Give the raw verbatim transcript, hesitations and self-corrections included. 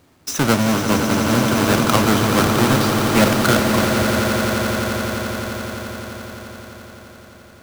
Vista de murs del conjunt trobem altres obertures d'època gòtica.